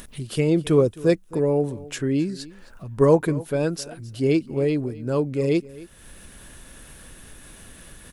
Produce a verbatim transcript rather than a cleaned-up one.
He came to a thick grove of trees, a broken fence, a gateway with no gate.